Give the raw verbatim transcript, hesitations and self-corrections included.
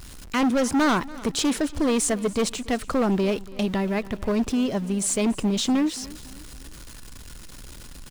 And was not the Chief of Police of the District of Columbia a direct appointee of these same commissioners?